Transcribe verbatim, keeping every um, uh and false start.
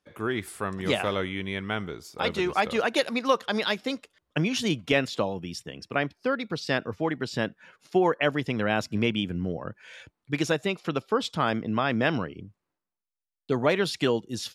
grief from your yeah. fellow union members. I do. I do. I get. I mean, look. I mean, I think I'm usually against all of these things, but I'm thirty percent or forty percent for everything they're asking, maybe even more, because I think for the first time in my memory, the Writers Guild is